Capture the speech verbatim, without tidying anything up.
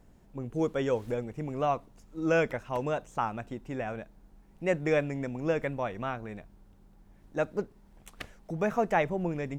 มึงพูดประโยคเดิมกับที่มึงลอกเลิกกับเขาเมื่อสามอาทิตย์ที่แล้วเนี่ยเนี่ยเดือนนึงเนี่ยมึงเลิกกันบ่อยมากเลยเนี่ยแล้วกูไม่เข้าใจพวกมึงเลยจ